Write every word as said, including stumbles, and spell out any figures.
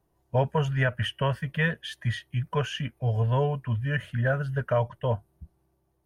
όπως διαπιστώθηκε στις είκοσι οκτώ του δύο χιλιάδες δεκαοκτώ.